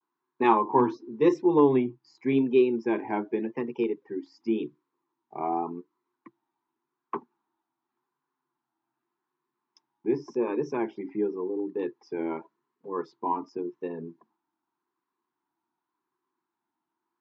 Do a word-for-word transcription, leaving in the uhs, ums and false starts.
Now, of course, this will only stream games that have been authenticated through Steam. Um, this uh, this actually feels a little bit uh, more responsive than